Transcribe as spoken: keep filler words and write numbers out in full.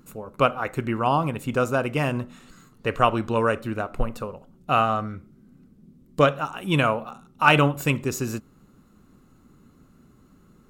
for. But I could be wrong, and if he does that again, they probably blow right through that point total. Um, but, uh, you know, I don't think this is